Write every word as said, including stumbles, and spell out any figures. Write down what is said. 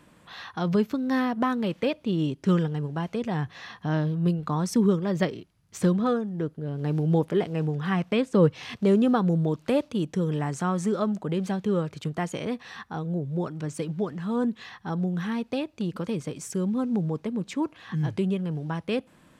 Ờ, với phương Nga ba ngày Tết thì thường là ngày mùng ba Tết là ờ, mình có xu hướng là dậy sớm hơn được ờ, ngày mùng một với lại ngày mùng hai Tết rồi. Nếu như mà mùng một Tết thì thường là do dư âm của đêm giao thừa thì chúng ta sẽ ờ, ngủ muộn và dậy muộn hơn. Ờ, mùng hai Tết thì có thể dậy sớm hơn mùng một Tết một chút. Ờ, Ừm. tuy nhiên ngày mùng ba Tết